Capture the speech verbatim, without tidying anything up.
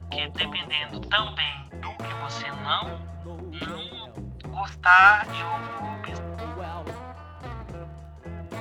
Porque dependendo também do que você não, não gostar, eu vou